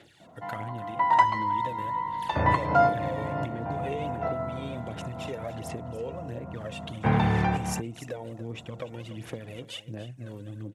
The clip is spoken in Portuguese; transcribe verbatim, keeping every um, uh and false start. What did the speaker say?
a carne ali, carne moída, né? É, é, pimenta do reino, cominho, bastante alho e cebola, né? Que eu acho que isso aí que dá um gosto totalmente diferente, né? No, no, no